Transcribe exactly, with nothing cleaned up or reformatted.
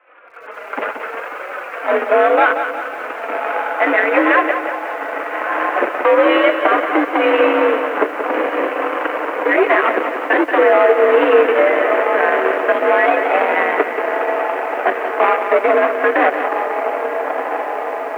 And pull up. And there you have it. Fully self-contained. Breathe out. That's all you need is um, sunlight and a spot big enough for this.